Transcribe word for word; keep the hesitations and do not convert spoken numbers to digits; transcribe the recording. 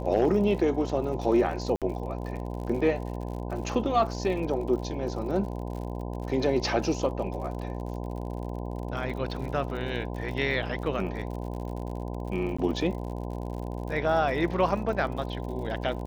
어른이 되고서는 거의 안 써본 것 같아. 근데 한 초등학생 정도쯤에서는 굉장히 자주 썼던 것 같아. 나 이거 정답을 되게 알 것 같아. 음, 음 뭐지? 내가 일부러 한 번에 안 맞추고 약간